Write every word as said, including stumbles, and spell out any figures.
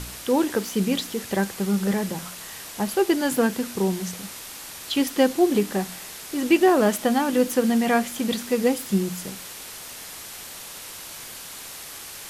только в сибирских трактовых городах, особенно золотых промыслах. Чистая публика избегала останавливаться в номерах сибирской гостиницы.